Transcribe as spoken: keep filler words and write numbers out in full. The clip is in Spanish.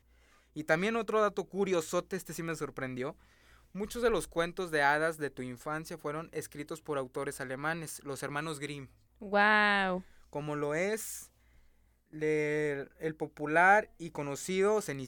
Y también otro dato curiosote, este sí me sorprendió. Muchos de los cuentos de hadas de tu infancia fueron escritos por autores alemanes, los hermanos Grimm. ¡Wow! Como lo es le, el popular y conocido Cenicienta.